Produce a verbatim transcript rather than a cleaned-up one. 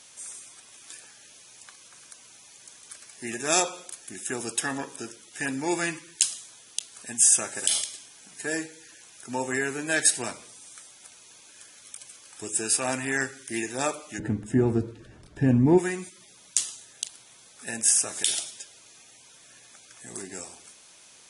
Heat it up. You feel the, term the pin moving, and suck it out. Okay? Come over here to the next one. Put this on here, heat it up. You can feel the pin moving, and suck it out. Here we go.